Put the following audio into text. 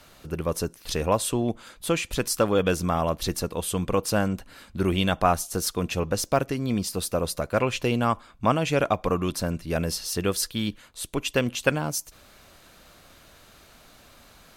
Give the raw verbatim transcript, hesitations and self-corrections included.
dvacet tři hlasů, což představuje bezmála třicet osm procent. Druhý na pásce skončil bezpartijní místostarosta Karlštejna, manažer a producent Janis Sidovský s počtem čtrnáct